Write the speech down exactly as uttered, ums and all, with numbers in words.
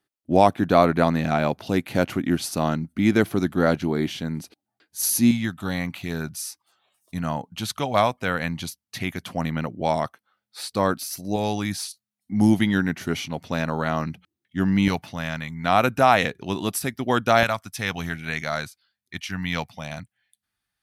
walk your daughter down the aisle, play catch with your son, be there for the graduations, see your grandkids, you know, just go out there and just take a twenty minute walk. Start slowly moving your nutritional plan around, your meal planning, not a diet. Let's take the word diet off the table here today, guys. It's your meal plan.